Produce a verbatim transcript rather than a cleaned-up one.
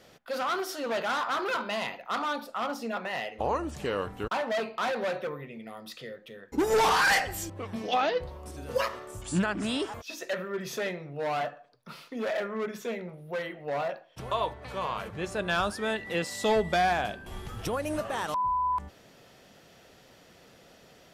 Because honestly, like, I, I'm not mad. I'm honestly not mad. Arms character? I like I like that we're getting an Arms character. What? What? What? Nani? It's just everybody saying what? Yeah, everybody's saying, wait, what? Oh, God. This announcement is so bad. Joining the battle.